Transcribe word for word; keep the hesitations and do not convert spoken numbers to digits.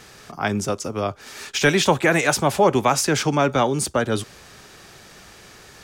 Einsatz. Aber stell dich doch gerne erstmal vor, du warst ja schon mal bei uns bei der